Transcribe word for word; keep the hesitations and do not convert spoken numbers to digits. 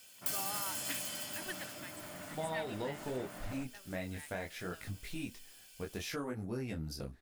Small local paint manufacturer Compete with the Sherwin-Williams of